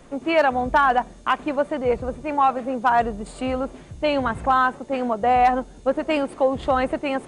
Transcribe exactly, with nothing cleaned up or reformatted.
inteira montada, aqui você deixa. Você tem móveis em vários estilos, tem o mais clássico, tem o moderno, você tem os colchões, você tem as